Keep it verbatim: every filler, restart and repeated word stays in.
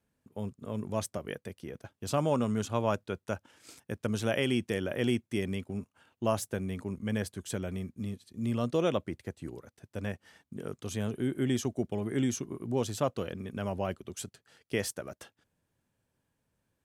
on, on vastaavia tekijöitä. Ja samoin on myös havaittu, että, että tämmöisillä eliiteillä, eliittien niin kuin lasten niin kuin menestyksellä, niin, niin niillä on todella pitkät juuret. Että ne tosiaan yli sukupolvi, yli vuosisatojen niin nämä vaikutukset kestävät.